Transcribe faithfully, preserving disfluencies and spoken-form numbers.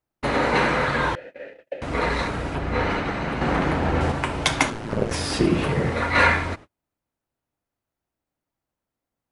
Let's see here.